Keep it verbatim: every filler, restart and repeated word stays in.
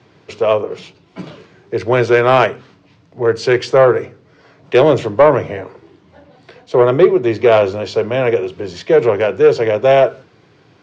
to others. It's Wednesday night. We're at six thirty. Dylan's from Birmingham. So when I meet with these guys and they say, man, I got this busy schedule, I got this, I got that,